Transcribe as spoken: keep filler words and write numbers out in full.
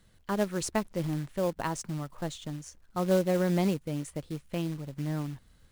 Out of respect to him, Philip asked no more questions, although there were many things that he fain would have known.